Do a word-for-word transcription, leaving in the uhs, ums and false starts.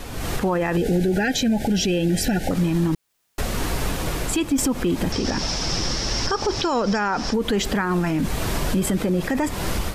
pojavi u drugačijem okruženju, svakodnevnom. Sjeti se upitati ga, kako to da putuješ tramvajem? Nisam te nikada